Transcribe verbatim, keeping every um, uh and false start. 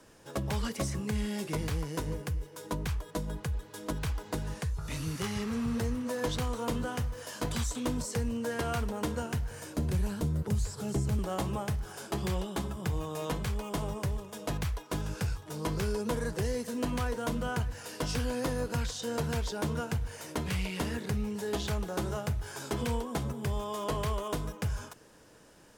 어디서 내게 Pendemin mende жалғанда Досым сенде арманда Бірақ босқа сандалма Бұл өмірдегі майданда Жүрек ашық әр жанға Мейірімді жандарға